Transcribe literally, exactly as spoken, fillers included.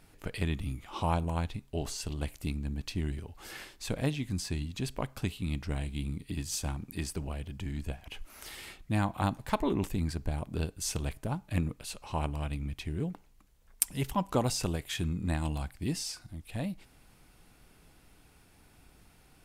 for editing, highlighting or selecting the material. So as you can see, just by clicking and dragging is, um, is the way to do that. Now, um, a couple of little things about the selector and highlighting material. If I've got a selection now like this, okay,